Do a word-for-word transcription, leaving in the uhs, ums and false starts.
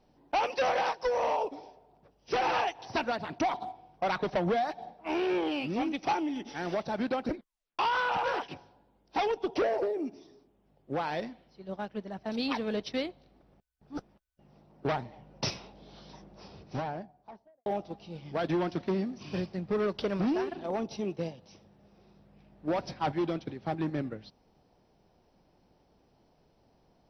Amdoraku! Yes! Stand right and talk. Oracle from where? Mm, from the family. And what have you done to him? Ah! I want to kill him. Why? C'est l'oracle de la famille, je veux le tuer. Why? Why? I want to kill him. Why do you want to kill him? Hmm? I want him dead. What have you done to the family members?